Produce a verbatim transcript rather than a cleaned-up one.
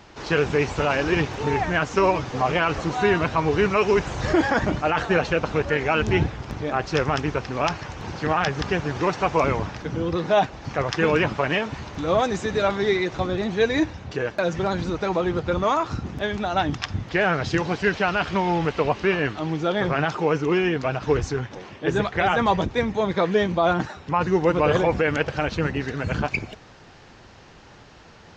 של איזה ישראלי מלפני עשור, מראה על סוסים, איך אמורים לרוץ. הלכתי לשטח ותרגלתי עד שהבנתי את התנועה. תשמע, איזה כיף לפגוש אותך פה היום. כיף לראות אותך. אתה מכיר עוד יחפנים? לא, ניסיתי להביא את חברים שלי. כן. להסביר להם שזה יותר בריא ויותר נוח. הם עם נעליים. כן, אנשים חושבים שאנחנו מטורפים. המוזרים. ואנחנו הזויים, ואנחנו איזה איזה מבטים פה מקבלים. מה התגובות ברחוב באמת, איך אנשים מגיבים אליך?